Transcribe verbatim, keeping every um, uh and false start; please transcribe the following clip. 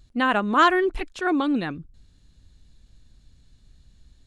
not a modern picture among them.